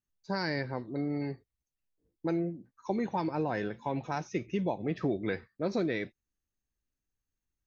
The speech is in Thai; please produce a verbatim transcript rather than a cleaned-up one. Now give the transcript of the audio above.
ใช่ครับมันมันเขามีความอร่อยและความคลาสสิกที่บอกไม่ถูกเลยแล้วส่วนใหญ่